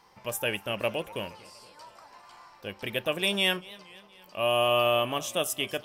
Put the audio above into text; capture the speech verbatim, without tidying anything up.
поставить на обработку. Так, приготовление. Манштатские